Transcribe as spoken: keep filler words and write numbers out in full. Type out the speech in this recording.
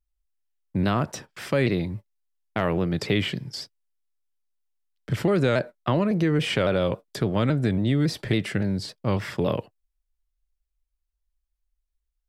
not fighting our limitations. Before that, I want to give a shout out to one of the newest patrons of Flow.